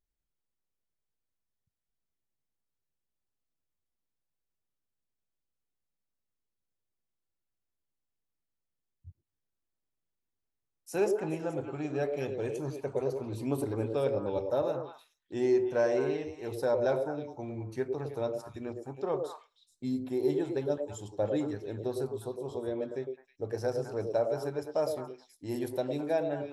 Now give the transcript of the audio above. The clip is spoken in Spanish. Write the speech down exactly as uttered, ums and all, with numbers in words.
¿Sabes que a mí la mejor idea que me parece, no sé si te acuerdas cuando hicimos el evento de la novatada, eh, traer, eh, o sea, hablar con, con ciertos restaurantes que tienen food trucks y que ellos vengan con sus parrillas? Entonces nosotros obviamente lo que se hace es rentarles el espacio y ellos también ganan